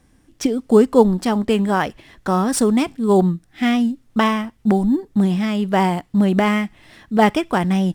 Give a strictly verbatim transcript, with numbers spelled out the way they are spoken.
Chữ cuối cùng trong tên gọi có số nét gồm hai, ba, bốn, mười hai và mười ba. Và kết quả này